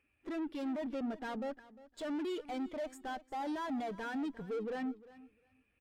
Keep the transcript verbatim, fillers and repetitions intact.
विक्रम केंद्र के मुताबिक चमड़ी एंथ्रेक्स का पहला नैदानिक विवरण